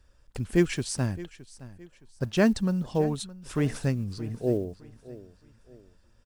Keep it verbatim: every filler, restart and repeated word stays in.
Confucius said, "A gentleman holds three things in awe: